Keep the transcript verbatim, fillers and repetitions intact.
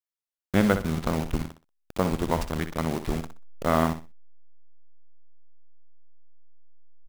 Nem vetlenül tanultunk, tanultuk azt, amit tanultunk.